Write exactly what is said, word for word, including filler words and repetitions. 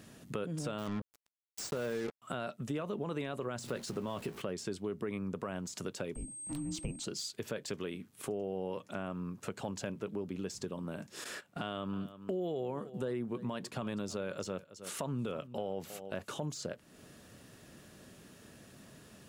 But mm-hmm. um, so uh, the other one of the other aspects of the marketplace is we're bringing the brands to the table, mm-hmm. sponsors, effectively, for um, for content that will be listed on there, um, or they w- might come in as a as a funder of a concept.